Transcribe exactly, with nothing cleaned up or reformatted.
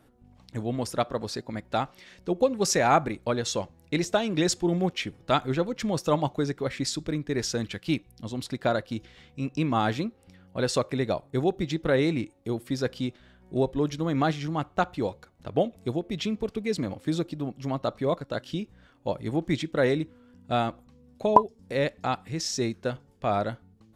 Eu vou mostrar para você como é que tá. Então, quando você abre, olha só, ele está em inglês por um motivo, tá? Eu já vou te mostrar uma coisa que eu achei super interessante aqui. Nós vamos clicar aqui em imagem. Olha só que legal. Eu vou pedir para ele, eu fiz aqui o upload de uma imagem de uma tapioca, tá bom? Eu vou pedir em português mesmo. Eu fiz aqui do, de uma tapioca, tá aqui. Ó, eu vou pedir para ele uh, qual é a receita para